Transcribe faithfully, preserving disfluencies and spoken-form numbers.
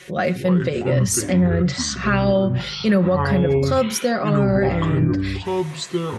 life in Vegas and how, you know, what kind of clubs there are and